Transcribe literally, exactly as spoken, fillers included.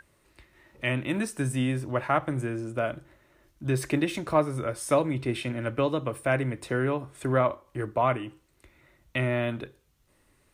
And in this disease, what happens is, is that this condition causes a cell mutation and a buildup of fatty material throughout your body. And